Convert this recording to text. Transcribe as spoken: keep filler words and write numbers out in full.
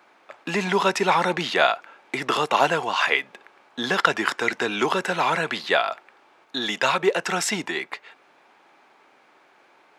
للغة العربية اضغط على واحد. لقد اخترت اللغة العربية. لتعبئة رصيدك